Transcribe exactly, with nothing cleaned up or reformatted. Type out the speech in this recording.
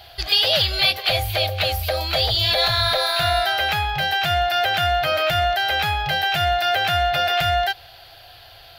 मैं कैसे पीसूं मैया